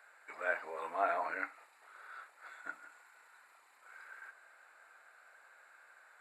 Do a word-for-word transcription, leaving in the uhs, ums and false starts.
Go back a little mile here.